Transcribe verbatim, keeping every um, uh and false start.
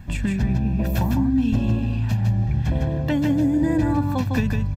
tree for me. Been an awful good